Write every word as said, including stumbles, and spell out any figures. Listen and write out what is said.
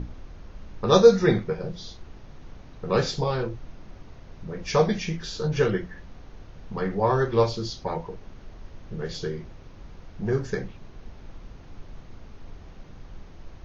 Another drink, perhaps? And I smile. My chubby cheeks angelic, my wire glasses sparkle, and I say, no thank you.